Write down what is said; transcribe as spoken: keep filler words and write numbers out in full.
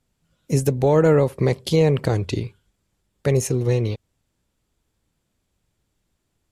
is the border of McKean County, Pennsylvania.